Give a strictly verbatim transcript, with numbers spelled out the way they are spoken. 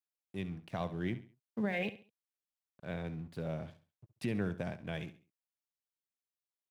in Calgary. Right. And uh, dinner that night.